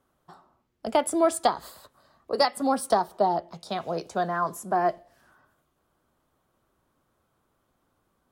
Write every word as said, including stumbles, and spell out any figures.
I got some more stuff. We got some more stuff that I can't wait to announce, but